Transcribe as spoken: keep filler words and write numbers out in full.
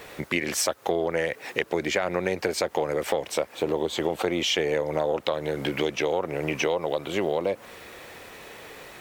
impiri il saccone e poi dici ah non entra il saccone per forza, se lo si conferisce una volta ogni due giorni, ogni giorno quando si vuole.